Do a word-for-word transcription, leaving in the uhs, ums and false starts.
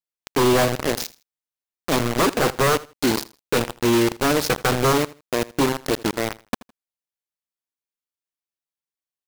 pilihan S. And what about is twenty-one September nineteen thirty-nine.